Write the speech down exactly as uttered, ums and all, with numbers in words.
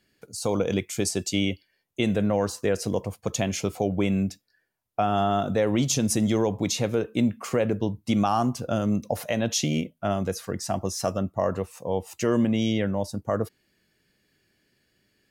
solar electricity. In the north, there's a lot of potential for wind. Uh, there are regions in Europe which have an incredible demand um, of energy. Uh, that's, for example, southern part of, of Germany or northern part of